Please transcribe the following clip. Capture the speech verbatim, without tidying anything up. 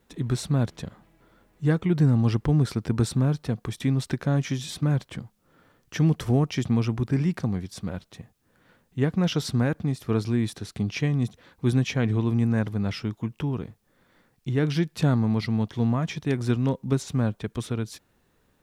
і безсмертя. Як людина може помислити безсмертя, постійно стикаючись зі смертю? Чому творчість може бути ліками від смерті? Як наша смертність, вразливість та скінченність визначають головні нерви нашої культури? І як життя ми можемо тлумачити як зерно безсмертя посеред світу?